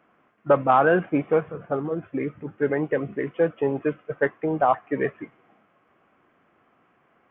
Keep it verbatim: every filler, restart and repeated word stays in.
The barrel features a thermal sleeve to prevent temperature changes affecting the accuracy.